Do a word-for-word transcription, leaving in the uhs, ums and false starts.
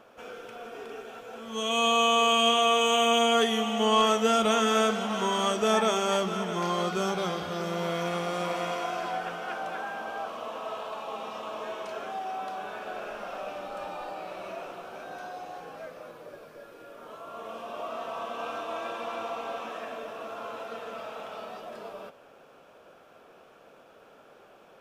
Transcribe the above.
وای مادرم مادرم مادرم